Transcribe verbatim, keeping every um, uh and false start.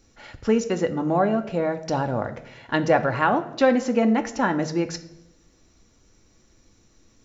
Please visit memorial care dot org. I'm Deborah Howell. Join us again next time as we explore